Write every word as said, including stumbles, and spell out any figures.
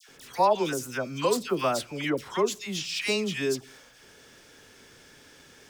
The problem is that most of us, when we approach these changes,